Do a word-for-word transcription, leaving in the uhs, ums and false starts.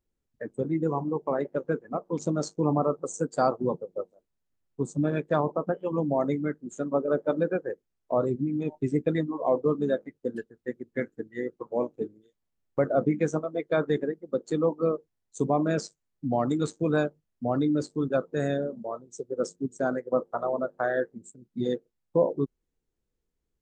Actually जब हम लोग पढ़ाई करते थे ना तो उस समय स्कूल हमारा दस से चार हुआ करता था। उस समय क्या होता था कि हम लोग मॉर्निंग में ट्यूशन वगैरह कर लेते थे और इवनिंग में फिजिकली हम लोग आउटडोर में जाके खेल लेते थे, क्रिकेट खेलिए, फुटबॉल खेलिए। बट अभी के समय में क्या देख रहे हैं कि बच्चे लोग सुबह में मॉर्निंग स्कूल है, मॉर्निंग में स्कूल जाते हैं, मॉर्निंग से फिर स्कूल से आने के बाद खाना वाना खाए, ट्यूशन किए, तो